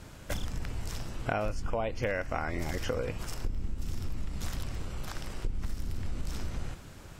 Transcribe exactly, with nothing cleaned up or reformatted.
That was quite terrifying, actually.